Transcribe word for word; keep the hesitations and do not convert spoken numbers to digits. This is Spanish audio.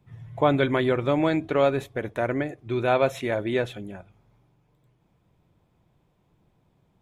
Cuando el mayordomo entró a despertarme, dudaba si había soñado.